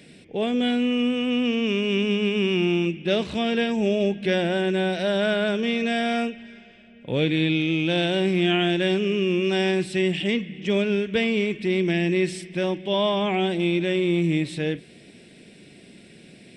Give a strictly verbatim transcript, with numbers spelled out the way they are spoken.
ومن دخله كان آمنا ولله على الناس حج البيت من استطاع إليه سبيلا